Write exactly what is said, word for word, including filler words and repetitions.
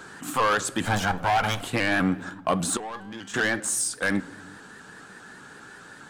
First, because your body can absorb nutrients and